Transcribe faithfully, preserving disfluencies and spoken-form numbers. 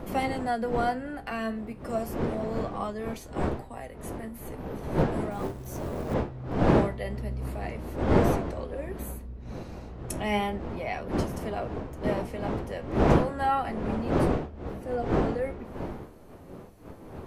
Find another one um, because all others are quite expensive, around so more than twenty-five dollars. And yeah, we just fill out uh, fill up the bottle now, and we need to fill up water